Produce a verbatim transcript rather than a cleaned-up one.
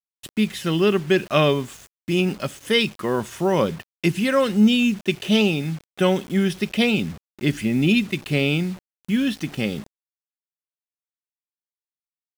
speaks a little bit of being a fake or a fraud. If you don't need the cane, don't use the cane. If you need the cane, use the cane.